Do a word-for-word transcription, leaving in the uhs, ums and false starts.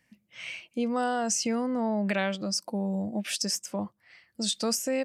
Има силно гражданско общество. Защо се